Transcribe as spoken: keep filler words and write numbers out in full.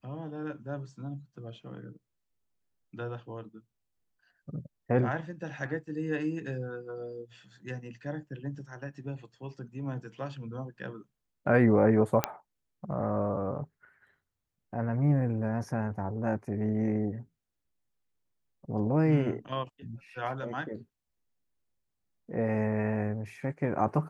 اه لا لا، ده بس انا كنت بعشقه يا جدع. ده ده حوار ده. حلو. عارف انت الحاجات اللي هي ايه، آه ف- يعني الكاركتر اللي انت اتعلقت بيها في طفولتك دي ما تطلعش من دماغك ابدا. ايوه ايوه صح. آه انا مين اللي مثلا اتعلقت بيه؟ والله امم اه في حد مش علق معاك؟ فاكر. آه مش فاكر اعتقد.